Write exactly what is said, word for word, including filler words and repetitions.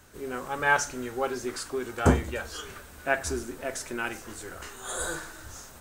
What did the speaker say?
you know, I'm asking you, what is the excluded value? Yes, x is the x cannot equal zero.